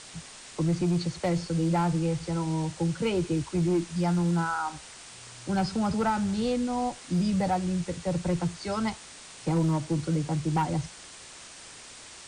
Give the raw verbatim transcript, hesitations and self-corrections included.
come si dice spesso, dei dati che siano concreti e quindi diano una, una sfumatura meno libera all'interpretazione, che è uno appunto dei tanti bias